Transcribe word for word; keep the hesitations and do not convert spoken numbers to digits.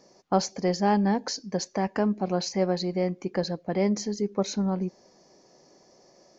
Els tres ànecs destaquen per les seves idèntiques aparences i personalitat.